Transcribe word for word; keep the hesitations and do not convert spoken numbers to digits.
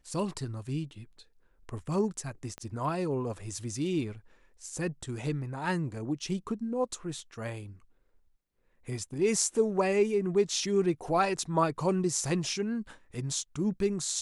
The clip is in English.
Sultan of Egypt, provoked at this denial of his vizier, said to him in anger which he could not restrain, "Is this the way in which you requite my condescension, in stooping